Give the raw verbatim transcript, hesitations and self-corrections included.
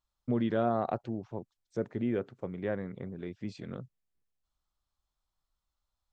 morir a, a tu fa- ser querido, a tu familiar en, en el edificio, ¿no?